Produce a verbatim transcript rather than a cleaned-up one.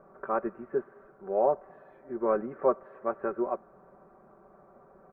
gerade dieses Wort überliefert, was ja so ab